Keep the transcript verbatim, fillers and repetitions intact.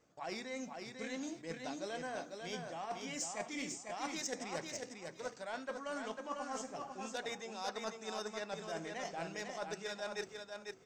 පයිරෙන් පයිරෙන් මේ දඟලන මේ ජාතියේ සැතිරි ජාතියේ සැතිරියක් සැතිරියක් ඒක කරන්න පුළුවන් ලොකම පහසුකම. උන්ට ඉතින් ආගමක් තියනවද කියන අපි දන්නේ නැහැ. ධර්මය මොකද්ද කියලා දන්නේ කියලා දන්නේ